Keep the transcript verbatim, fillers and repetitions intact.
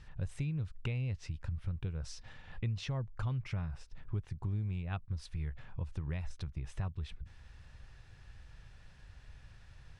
A scene of gaiety confronted us, in sharp contrast with the gloomy atmosphere of the rest of the establishment.